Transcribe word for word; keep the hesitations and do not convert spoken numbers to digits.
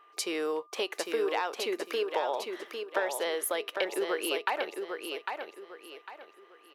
to take the to food out to the, the people, to the people versus like versus an Uber Eat. Like I don't Uber Eat. I don't Uber Eat. I don't Uber Eat.